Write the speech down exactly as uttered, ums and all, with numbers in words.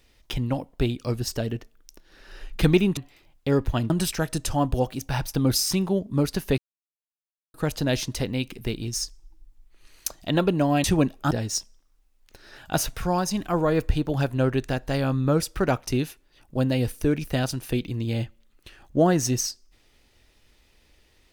cannot be overstated. Committing to aeroplane undistracted time block is perhaps the most single, most effective procrastination technique there is. And number nine, to an days. A surprising array of people have noted that they are most productive when they are thirty thousand feet in the air. Why is this?